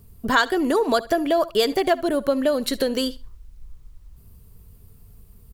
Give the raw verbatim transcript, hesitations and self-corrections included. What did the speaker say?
భాగంను మొత్తంలో ఎంత డబ్బు రూపంలో ఉంచుతుంది?